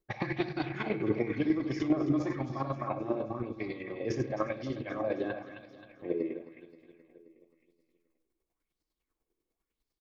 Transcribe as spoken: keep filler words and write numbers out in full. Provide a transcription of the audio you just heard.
Porque yo digo que sí, no, no se compara para nada, ¿no? Lo que es el calor aquí y el calor allá. Eh,